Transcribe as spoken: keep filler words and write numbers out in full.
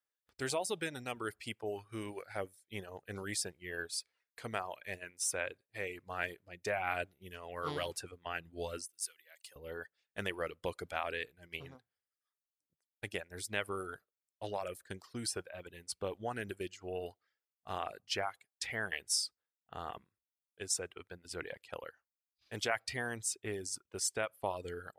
There's also been a number of people who have, you know, in recent years come out and said, hey, my my dad, you know, or a mm. relative of mine was the Zodiac Killer, and they wrote a book about it. And I mean, mm-hmm. again, there's never a lot of conclusive evidence, but one individual, uh, Jack Tarrance, um, is said to have been the Zodiac Killer. And Jack Tarrance is the stepfather